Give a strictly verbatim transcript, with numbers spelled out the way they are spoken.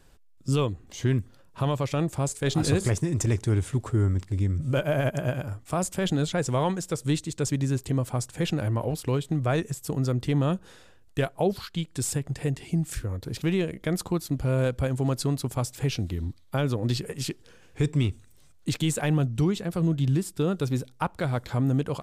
So. Schön. Haben wir verstanden? Fast Fashion ist... Hast du gleich eine intellektuelle Flughöhe mitgegeben. Äh, Fast Fashion ist scheiße. Warum ist das wichtig, dass wir dieses Thema Fast Fashion einmal ausleuchten? Weil es zu unserem Thema der Aufstieg des Secondhand hinführt. Ich will dir ganz kurz ein paar, paar Informationen zu Fast Fashion geben. Also, und ich... ich Hit me. Ich gehe es einmal durch, einfach nur die Liste, dass wir es abgehakt haben, damit auch